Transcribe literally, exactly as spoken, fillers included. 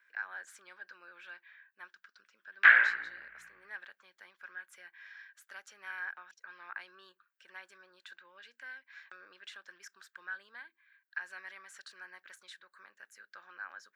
ale si neuvedomujú, že nám to potom tým pádom učí, že vlastne nenávratne je tá informácia stratená. Ono aj my, keď nájdeme niečo dôležité, my väčšinou ten výskum spomalíme a zameriame sa čo na najpresnejšiu dokumentáciu toho nálezu.